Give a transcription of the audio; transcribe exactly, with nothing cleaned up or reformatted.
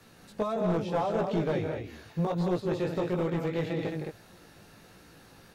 पर मुशावरत की गई मखसूस नशिस्तों के नोटिफिकेशन के